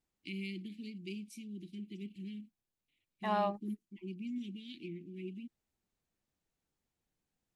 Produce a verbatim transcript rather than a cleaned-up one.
آه، دخلت بيتي ودخلت بيتها. آه، اه. كنا قريبين مع بعض، يعني قريبين